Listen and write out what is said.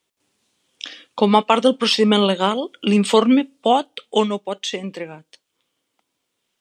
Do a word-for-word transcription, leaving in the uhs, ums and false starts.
Com a part del procediment legal, l'informe pot o no pot ser entregat.